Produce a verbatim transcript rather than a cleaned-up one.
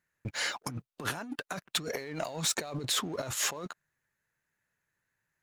Und brandaktuellen Ausgabe zu Erfolg